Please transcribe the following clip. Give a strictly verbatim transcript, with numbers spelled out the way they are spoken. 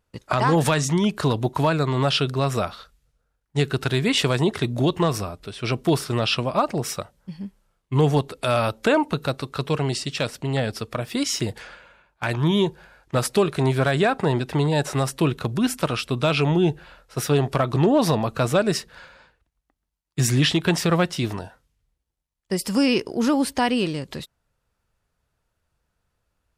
Оно да? возникло буквально на наших глазах. Некоторые вещи возникли год назад, то есть уже после нашего атласа. Угу. Но вот э, темпы, которыми сейчас меняются профессии, они настолько невероятны, это меняется настолько быстро, что даже мы со своим прогнозом оказались излишне консервативны. То есть вы уже устарели? То есть...